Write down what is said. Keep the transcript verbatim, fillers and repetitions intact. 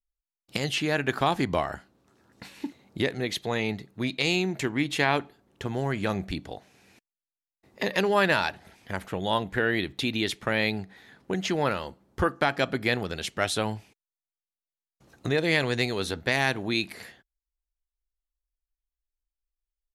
And she added a coffee bar. Yetman explained, "We aim to reach out to more young people." And, and why not? After a long period of tedious praying, wouldn't you want to perk back up again with an espresso? On the other hand, we think it was a bad week